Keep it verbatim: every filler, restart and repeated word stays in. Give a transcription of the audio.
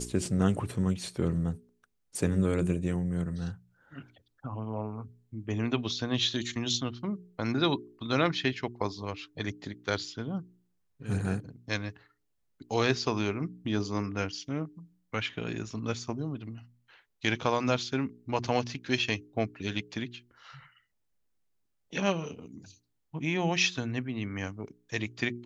Stresinden kurtulmak istiyorum ben. Senin de öyledir diye umuyorum ya. Allah Allah. Benim de bu sene işte üçüncü sınıfım. Bende de bu, bu dönem şey çok fazla var. Elektrik dersleri. Hı Ee, hı. yani O S alıyorum yazılım dersi. Başka yazılım dersi alıyor muydum ya? Geri kalan derslerim matematik ve şey komple elektrik. Ya bu iyi hoş da ne bileyim ya. Bu elektrik